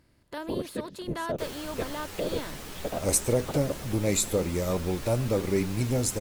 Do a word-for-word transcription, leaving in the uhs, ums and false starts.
Tavī socindāta, jo galā tia. Es tracta d'una història al voltant del rei Mides de